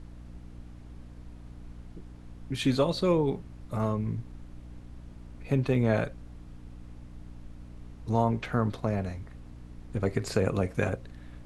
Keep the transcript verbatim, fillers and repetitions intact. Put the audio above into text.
She's also um, hinting at long-term planning, if I could say it like that.